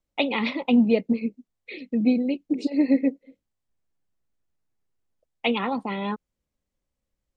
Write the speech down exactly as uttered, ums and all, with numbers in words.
Anh Á, anh Việt. V-League. Anh Á là sao?